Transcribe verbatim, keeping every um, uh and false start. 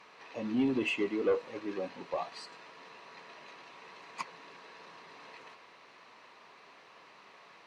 and knew the schedule of everyone who passed.